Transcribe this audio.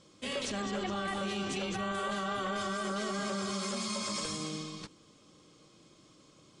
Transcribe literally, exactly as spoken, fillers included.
चंद्रमा